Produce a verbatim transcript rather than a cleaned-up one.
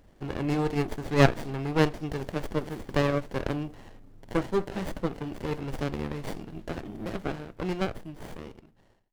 and, and the audience's reaction, and we went and did a press conference the day after, and the whole press conference gave him a standing ovation, and that never happened. I mean, that's insane.